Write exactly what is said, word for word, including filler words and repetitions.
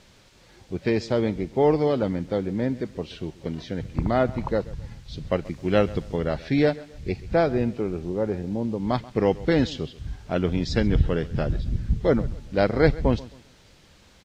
Ustedes saben que Córdoba, lamentablemente, por sus condiciones climáticas, su particular topografía, está dentro de los lugares del mundo más propensos a los incendios forestales. Bueno, la responsabilidad